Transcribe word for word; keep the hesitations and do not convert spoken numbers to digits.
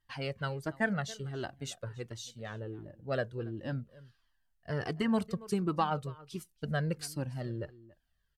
حياتنا. وذكرنا شيء هلأ بيشبه هذا الشيء على الولد والأم، قد ايه مرتبطين ببعض، وكيف بدنا نكسر هال